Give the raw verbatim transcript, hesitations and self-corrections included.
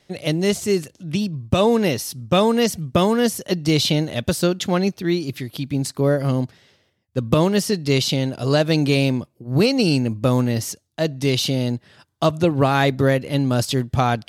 And this is the bonus, bonus, bonus edition, episode twenty-three, if you're keeping score at home. The bonus edition, eleven-game winning bonus edition of the Rye Bread and Mustard podcast.